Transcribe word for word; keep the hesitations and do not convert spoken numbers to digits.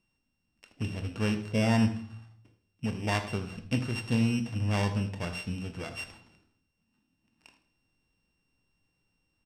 We had a great forum with lots of interesting and relevant questions addressed.